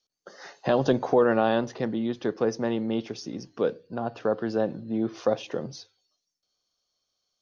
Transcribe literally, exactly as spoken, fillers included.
Hamilton quaternions can be used to replace many matrices, but not to represent view frustrums.